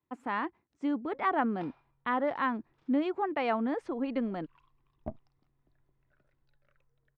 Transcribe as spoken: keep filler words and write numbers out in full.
बासआ जोबोद आराममोन आरो आं नै घन्टायावनो सौहैदोंमोन।